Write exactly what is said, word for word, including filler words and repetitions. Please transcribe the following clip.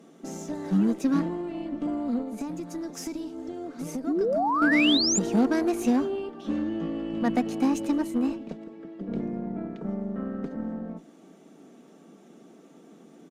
こんにちは。先日の薬、すごく効能がいいって評判ですよ。また期待してますね。